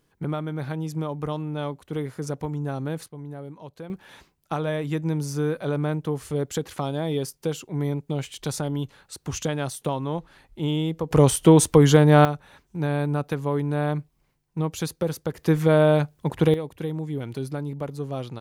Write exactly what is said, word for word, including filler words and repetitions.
My mamy mechanizmy obronne, o których zapominamy, wspominałem o tym, ale jednym z elementów przetrwania jest też umiejętność czasami spuszczenia stonu i po prostu spojrzenia na tę wojnę no, przez perspektywę, o której, o której mówiłem. To jest dla nich bardzo ważne.